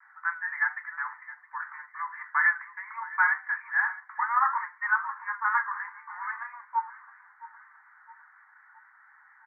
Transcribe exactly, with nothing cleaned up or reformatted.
bastante elegante que tenemos que, por ejemplo, eh, pagas diseño, pagas calidad. Bueno, ahora conecté la bocina sala con ese, como ven hay un poco